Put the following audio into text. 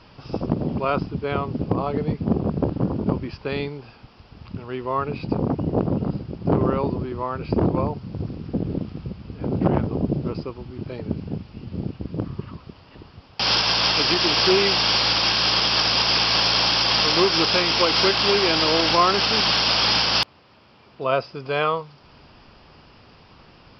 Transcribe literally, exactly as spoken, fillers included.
blasted down mahogany. They'll be stained and revarnished. Two rails will be varnished as well, and the transom, the rest of it will be painted. As you can see, removes the paint quite quickly and the old varnishes. Blasted down.